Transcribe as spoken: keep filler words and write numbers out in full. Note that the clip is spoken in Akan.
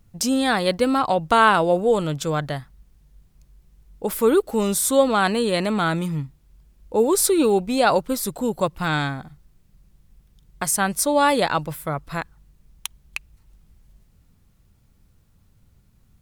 Din a yɛde ma ɔbaa a wɔwoo no Joada. Ofori kɔ nsuo ma ne yɛ ne maame hu. Owu so yɛ obi a ɔpɛ sukuu kɔ paa. Asantewa yɛ abofra pa.